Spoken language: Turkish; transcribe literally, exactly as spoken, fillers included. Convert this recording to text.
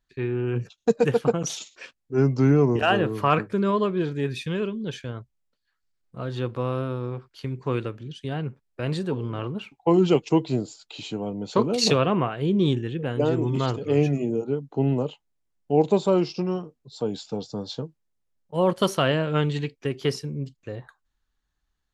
Ee, defans. Beni duyuyorsunuz Yani zaten çok. farklı ne olabilir diye düşünüyorum da şu an. Acaba kim koyulabilir? Yani bence de bunlardır. Koyacak çok ins- kişi var Çok mesela kişi da. var ama en iyileri bence Yani işte bunlardır en hocam. iyileri bunlar. Orta saha üçlünü say istersen sen. Orta sahaya öncelikle kesinlikle